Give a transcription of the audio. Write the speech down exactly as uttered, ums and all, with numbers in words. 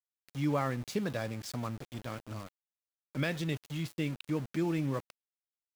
you are intimidating someone but you don't know. Imagine if you think you're building rapport